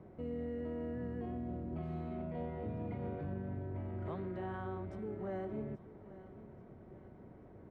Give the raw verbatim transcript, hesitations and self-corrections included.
Come down to the wedding.